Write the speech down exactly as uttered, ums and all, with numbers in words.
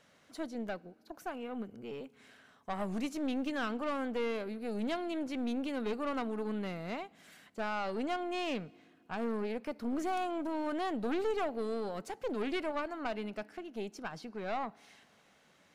쳐진다고 속상해요. 문기. 와, 우리 집 민기는 안 그러는데 이게 은양님 집 민기는 왜 그러나 모르겠네. 자, 은양님, 아유, 이렇게 동생분은 놀리려고, 어차피 놀리려고 하는 말이니까 크게 개의치 마시고요.